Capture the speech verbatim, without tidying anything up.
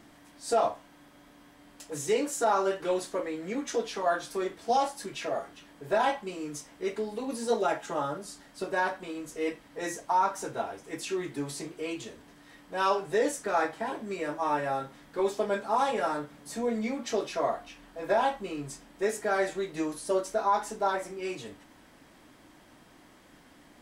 So, zinc solid goes from a neutral charge to a plus two charge. That means it loses electrons, so that means it is oxidized. It's your reducing agent. Now this guy, cadmium ion, goes from an ion to a neutral charge. And that means this guy is reduced, so it's the oxidizing agent.